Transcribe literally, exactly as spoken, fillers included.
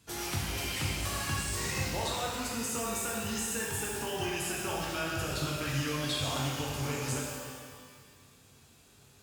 Bonjour à tous, nous sommes samedi sept septembre, il est sept heures du matin. Je m'appelle Guillaume et je suis ravi pour trouver